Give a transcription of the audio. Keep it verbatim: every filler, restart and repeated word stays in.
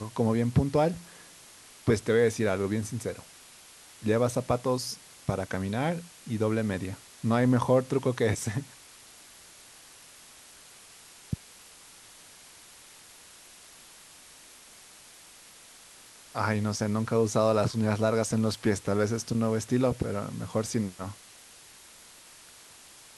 como bien puntual, pues te voy a decir algo bien sincero. Lleva zapatos para caminar y doble media. No hay mejor truco que ese. Ay, no sé, nunca he usado las uñas largas en los pies. Tal vez es tu nuevo estilo, pero mejor si no.